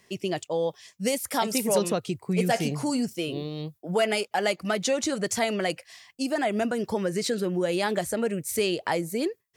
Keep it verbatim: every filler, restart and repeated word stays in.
anything at all. This comes I think from... it's also a Kikuyu it's thing. It's a Kikuyu thing. Mm. When I, like, majority of the time, like, even I remember in conversations when we were younger, somebody would say, as in,